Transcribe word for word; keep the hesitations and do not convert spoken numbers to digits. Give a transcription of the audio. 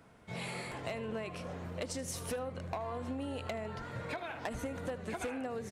and like it just filled all of me, and I think that the thing that was